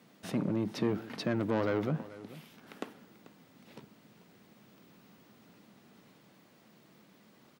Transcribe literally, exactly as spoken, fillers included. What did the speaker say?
I think we need to turn the ball over.